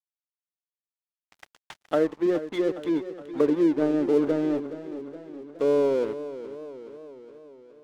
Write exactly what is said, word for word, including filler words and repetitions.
height भी अच्छी अच्छी बड़ी हुई गाय गोल गाय तो